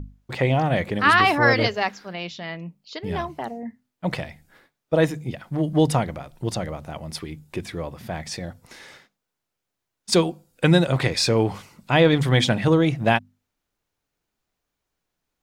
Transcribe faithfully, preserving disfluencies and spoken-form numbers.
chaotic. And it was I heard the... his explanation. Should have yeah. known better. Okay. But I think, yeah, we'll, we'll talk about, we'll talk about that once we get through all the facts here. So, and then, okay, so I have information on Hillary that